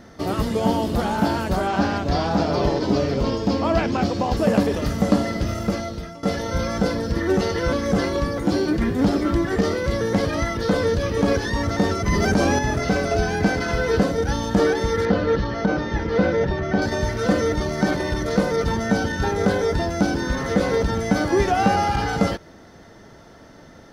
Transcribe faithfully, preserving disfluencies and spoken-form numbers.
I'm gonna cry, cry, cry all the way home. All right, Michael Ball, play that fiddle.